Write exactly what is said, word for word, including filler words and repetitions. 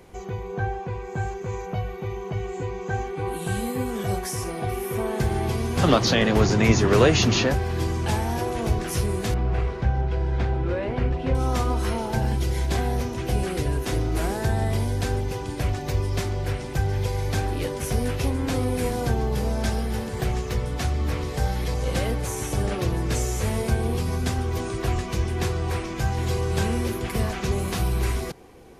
I'm not saying it was an easy relationship.